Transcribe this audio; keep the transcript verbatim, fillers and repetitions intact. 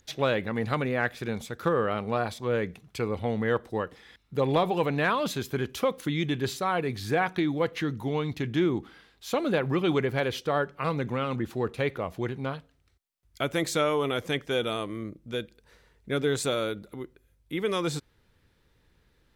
leg. I mean, how many accidents occur on last leg to the home airport? The level of analysis that it took for you to decide exactly what you're going to do, some of that really would have had to start on the ground before takeoff, would it not? I think so, and I think that um, that you know, there's a even though this is